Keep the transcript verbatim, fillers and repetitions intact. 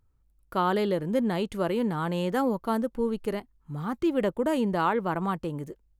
காலைல இருந்து நைட் வரையும் நானே தான் உட்கார்ந்து பூ விக்கிறேன், மாத்தி விட கூட இந்த ஆள் வர மாட்டேங்குது.